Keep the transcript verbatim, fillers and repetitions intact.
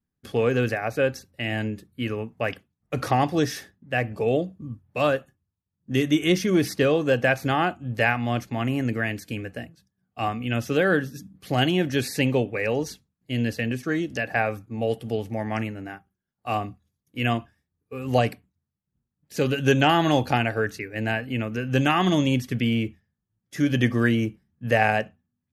deploy those assets and it'll like accomplish that goal. But the the issue is still that that's not that much money in the grand scheme of things. Um, you know, so there are plenty of just single whales in this industry that have multiples more money than that. Um, you know, like, so the, the nominal kind of hurts you, and that, you know, the, the nominal needs to be to the degree that